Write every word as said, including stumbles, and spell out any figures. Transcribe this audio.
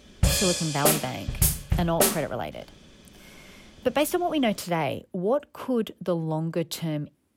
Silicon Valley Bank, and all credit related. But based on what we know today, what could the longer term